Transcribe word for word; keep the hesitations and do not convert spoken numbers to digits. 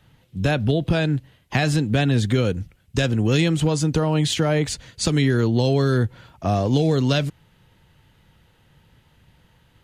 that bullpen hasn't been as good. Devin Williams wasn't throwing strikes. Some of your lower uh, lower level